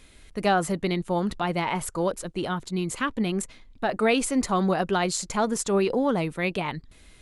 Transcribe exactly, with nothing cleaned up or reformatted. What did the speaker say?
The girls had been informed by their escorts of the afternoon's happenings, but Grace and Tom were obliged to tell the story all over again.